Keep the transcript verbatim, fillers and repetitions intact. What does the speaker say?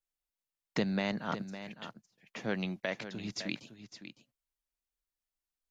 The man answered, turning back to his reading.